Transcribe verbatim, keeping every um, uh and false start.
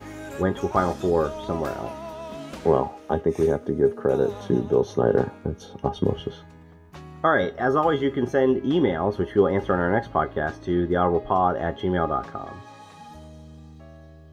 went to a Final Four somewhere else. Well, I think we have to give credit to Bill Snyder. It's osmosis. All right. As always, you can send emails, which we will answer on our next podcast, to the audible pod at gmail dot com.